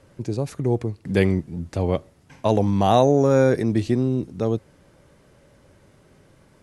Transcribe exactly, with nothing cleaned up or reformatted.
Het is afgelopen. Ik denk dat we allemaal uh, in het begin dat we